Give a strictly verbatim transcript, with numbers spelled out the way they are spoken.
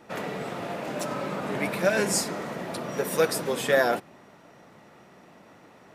Because the flexible shaft